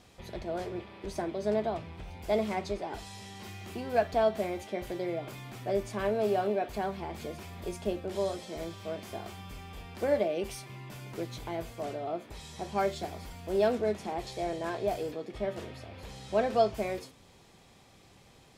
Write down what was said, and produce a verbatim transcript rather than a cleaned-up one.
until it re resembles an adult. Then it hatches out. Few reptile parents care for their young. By the time a young reptile hatches, it is capable of caring for itself. Bird eggs, which I have a photo of, have hard shells. When young birds hatch, they are not yet able to care for themselves. One or both parents